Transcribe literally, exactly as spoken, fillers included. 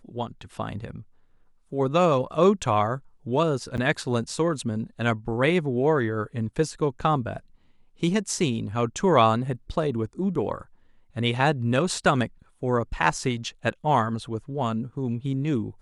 want to find him. For though Ottar was an excellent swordsman and a brave warrior in physical combat, he had seen how Turan had played with Udor, and he had no stomach for a passage at arms with one whom he knew